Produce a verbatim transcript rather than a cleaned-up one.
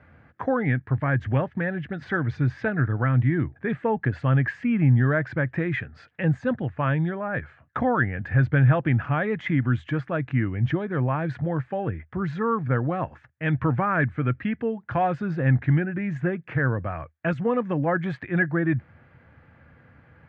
Corient provides wealth management services centered around you. They focus on exceeding your expectations and simplifying your life. Corient has been helping high achievers just like you enjoy their lives more fully, preserve their wealth, and provide for the people, causes, and communities they care about. As one of the largest integrated